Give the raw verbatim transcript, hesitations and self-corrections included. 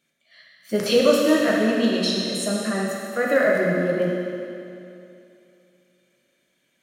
The tablespoon abbreviation is sometimes further abbreviated